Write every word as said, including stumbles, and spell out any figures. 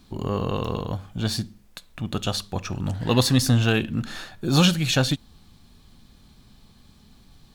že si túto časť počúvnu. Lebo si myslím, že zo všetkých častí